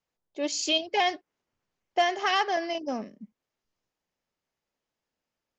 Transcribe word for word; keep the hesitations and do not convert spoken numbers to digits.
就新，但但他的那种。